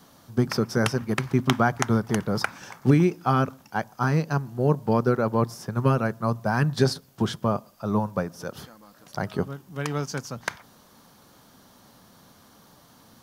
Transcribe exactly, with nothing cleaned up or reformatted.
big success in getting people back into the theaters. We are, I, I am more bothered about cinema right now than just Pushpa alone by itself. Thank you. Very well said, sir.